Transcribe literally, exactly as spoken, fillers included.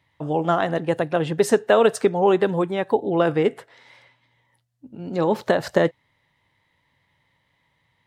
volná energie a tak dále, že by se teoreticky mohlo lidem hodně jako ulevit, jo, v té, v té